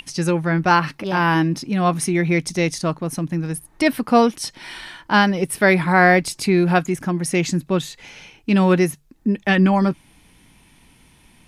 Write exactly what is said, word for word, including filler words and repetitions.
messages over and back. Yeah. And, you know, obviously you're here today to talk about something that is difficult and it's very hard to have these conversations, but, you know, it is a normal